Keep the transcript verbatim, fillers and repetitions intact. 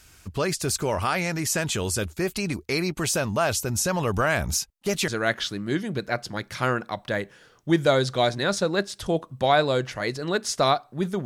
the place to score high-end essentials at fifty to eighty percent less than similar brands. Get your... are actually moving, but that's my current update with those guys now. So let's talk buy low trades, and let's start with the